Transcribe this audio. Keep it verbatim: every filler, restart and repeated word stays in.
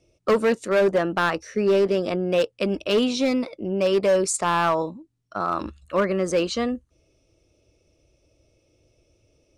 overthrow them by creating a na- an Asian NATO-style um, organization.